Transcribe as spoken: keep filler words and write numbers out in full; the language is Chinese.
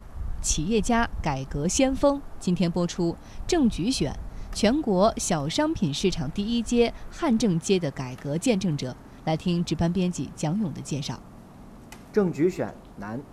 企业家改革先锋今天播出，政局选，全国小商品市场第一街汉正街的改革见证者。来听值班编辑蒋勇的介绍。政局选难，